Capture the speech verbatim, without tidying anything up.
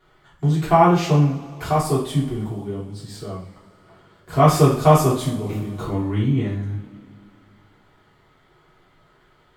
Musikalisch schon krasser Typ in Korea, muss ich sagen. Krasser, krasser Typ auch in Korea.